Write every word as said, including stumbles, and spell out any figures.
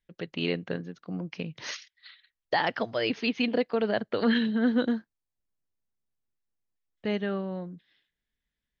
repetir, entonces como que está como difícil recordar todo. Pero